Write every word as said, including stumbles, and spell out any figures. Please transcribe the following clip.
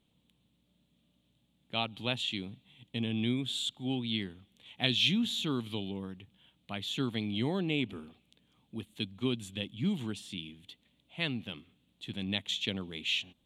God bless you in a new school year as you serve the Lord by serving your neighbor with the goods that you've received. Hand them to the next generation.